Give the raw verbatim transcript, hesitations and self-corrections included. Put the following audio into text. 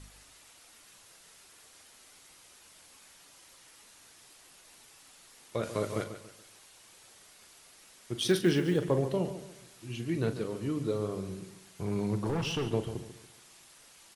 Ouais, ouais, ouais. Tu sais ce que j'ai vu il y a pas longtemps? J'ai vu une interview d'un un grand chef d'entreprise